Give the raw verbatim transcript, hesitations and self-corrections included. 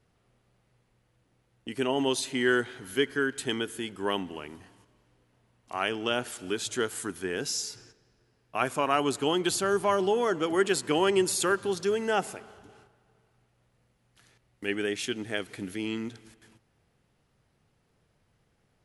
You can almost hear Vicar Timothy grumbling. I left Lystra for this. I thought I was going to serve our Lord, but we're just going in circles doing nothing. Maybe they shouldn't have convened.